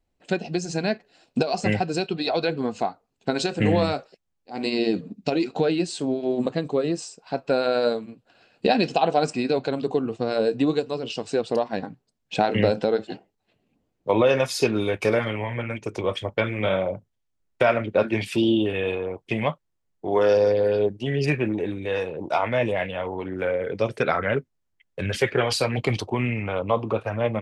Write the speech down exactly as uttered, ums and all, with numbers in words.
فاتح business هناك، ده أصلًا في إمم. حد ذاته بيعود عليك بمنفعة. فأنا شايف إن إمم. هو يعني طريق كويس ومكان كويس، حتى يعني تتعرف على ناس جديدة والكلام ده كله. فدي وجهة نظري الشخصية بصراحة يعني. مش عارف بقى إمم. أنت رأيك إيه؟ والله نفس الكلام، المهم ان انت تبقى في مكان آه، فعلا بتقدم فيه آه، قيمة. ودي ميزة ال- ال- الأعمال يعني، أو ال- إدارة الأعمال. إن فكرة مثلا ممكن تكون ناضجة تماما